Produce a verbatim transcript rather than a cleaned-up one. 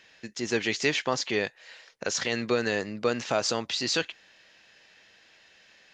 tes objectifs, je pense que ça serait une bonne, une bonne façon. Puis c'est sûr que